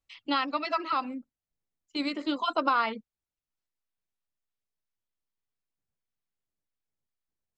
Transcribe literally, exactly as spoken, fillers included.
งานก็ไม่ต้องทำชีวิตคือโคตรสบาย